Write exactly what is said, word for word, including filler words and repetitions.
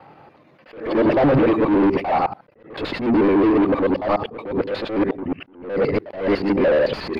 Parliamo di riconoscibilità, sostenibile di contatto con le persone e paesi diversi.